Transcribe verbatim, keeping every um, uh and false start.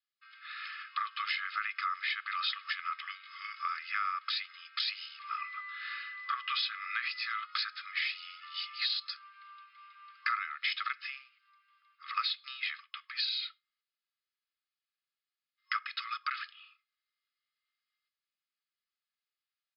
Protože veliká mše byla sloužena dlouho a já při ní přijímal, proto jsem nechtěl před mší jíst. Karel čtvrtý. Vlastní životopis. Kapitola první.